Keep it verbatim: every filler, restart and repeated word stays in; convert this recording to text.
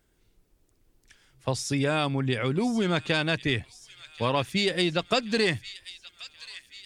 فالصيام لعلو مكانته ورفيع قدره